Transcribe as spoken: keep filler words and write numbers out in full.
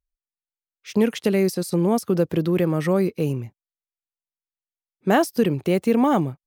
Šnirkštelėjusi su nuoskauda pridūrė mažoji Eimė. Mes turim tėtį ir mamą,